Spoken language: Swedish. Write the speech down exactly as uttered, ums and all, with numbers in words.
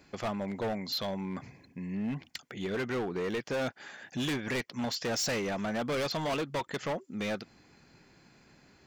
framomgång som mm, i Örebro. Det är lite lurigt måste jag säga, men jag börjar som vanligt bakifrån med